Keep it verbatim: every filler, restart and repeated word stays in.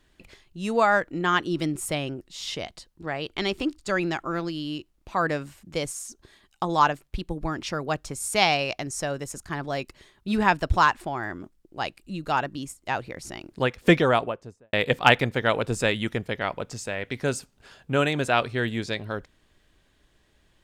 You are not even saying shit, right? And I think during the early part of this, a lot of people weren't sure what to say. And so this is kind of like, you have the platform, like you got to be out here saying. Like, figure out what to say. If I can figure out what to say, you can figure out what to say. Because Noname is out here using her